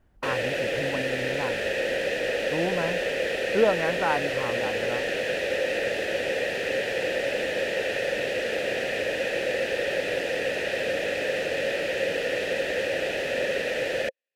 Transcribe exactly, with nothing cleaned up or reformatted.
อ่านในสื่อพิมพ์วันนี้กันรู้ไหมเรื่องนั้นกลายเป็นข่าวใหญ่แล้ว